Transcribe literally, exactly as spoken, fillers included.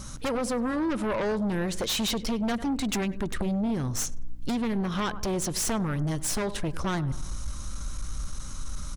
It was a rule of her old nurse that she should take nothing to drink between meals, even in the hot days of summer in that sultry climate.